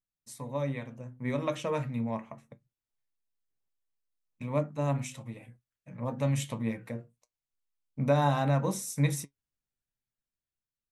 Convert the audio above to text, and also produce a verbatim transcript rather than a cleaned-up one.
الصغير ده بيقول لك شبه نيمار حرفيا. الواد ده مش طبيعي. الواد ده مش طبيعي بجد. ده انا بص نفسي